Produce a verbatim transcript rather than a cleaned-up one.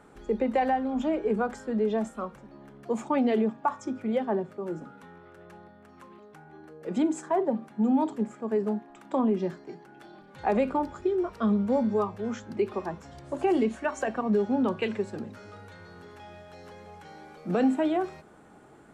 Ces pétales allongés évoquent ceux des jacinthes, offrant une allure particulière à la floraison. Vims Red nous montre une floraison tout en légèreté, avec en prime un beau bois rouge décoratif, auquel les fleurs s'accorderont dans quelques semaines. Bonfire